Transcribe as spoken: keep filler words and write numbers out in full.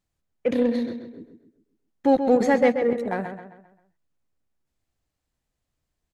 R- Pupusas de fruta.